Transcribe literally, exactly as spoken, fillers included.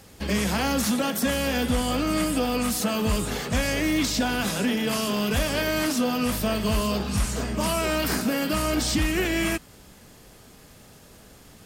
ای حضرت دلدل سوار، ای شهریار ذوالفقار، با اختدار شیر